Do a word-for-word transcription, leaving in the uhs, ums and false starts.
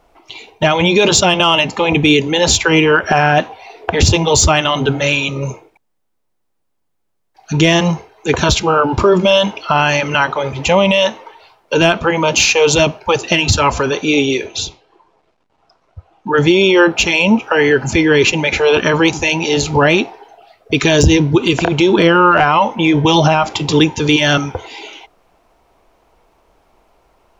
Now, when you go to sign on, it's going to be administrator at your single sign-on domain. Again, the customer improvement, I am not going to join it, but that pretty much shows up with any software that you use. Review your change or your configuration, make sure that everything is right, because if, if you do error out, you will have to delete the V M